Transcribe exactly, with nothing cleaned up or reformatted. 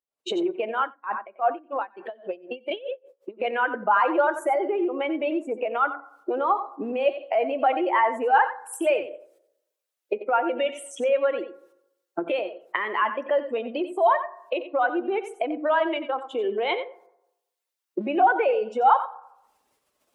You cannot, according to Article twenty-three, you cannot buy or sell the human beings. You cannot, you know, make anybody as your slave. It prohibits slavery. Okay. And Article twenty-four, it prohibits employment of children below the age of